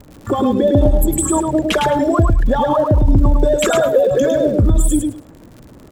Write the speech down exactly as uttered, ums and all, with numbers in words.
Comme bénédiction pour Kaimoun, Yahweh pour nous baisser les dieux.